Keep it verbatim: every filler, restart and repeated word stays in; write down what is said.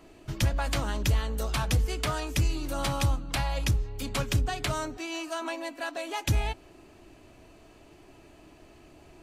Me paso jangueando a ver si coincido, ey, y por fin estoy contigo, ma, y nuestra bella que